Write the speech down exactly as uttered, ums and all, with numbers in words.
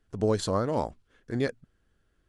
The boy saw it all, and yet